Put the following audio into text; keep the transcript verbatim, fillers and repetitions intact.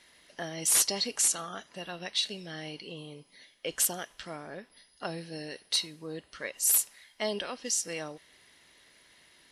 a static site that I've actually made in Excite Pro over to WordPress. And obviously I'll